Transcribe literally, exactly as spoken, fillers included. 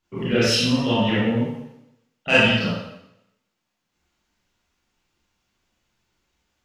Population d'environ habitants.